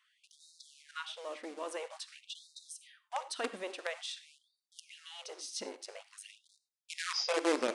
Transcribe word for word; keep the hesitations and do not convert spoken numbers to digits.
the National Lottery was able to make changes. What type of intervention needed to, to make this happen? So